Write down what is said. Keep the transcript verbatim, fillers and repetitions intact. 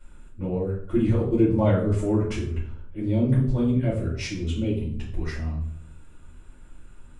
Nor could he help but admire her fortitude and the uncomplaining effort she was making to push on.